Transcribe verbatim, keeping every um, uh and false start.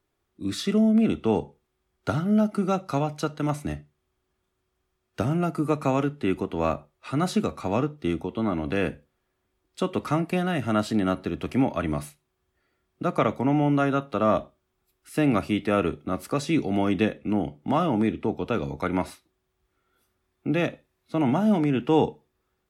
後ろを見ると段落が変わっちゃってますね。段落が変わるっていうことは話が変わるっていうことなので、ちょっと関係ない話になっている時もあります。だからこの問題だったら、線が引いてある懐かしい思い出の前を見ると答えがわかります。で、その前を見ると、